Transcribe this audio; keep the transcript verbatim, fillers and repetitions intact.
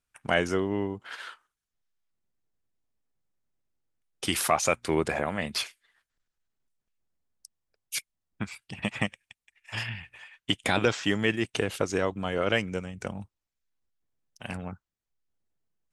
Mas o que faça tudo, realmente. E cada filme ele quer fazer algo maior ainda, né? Então, é uma.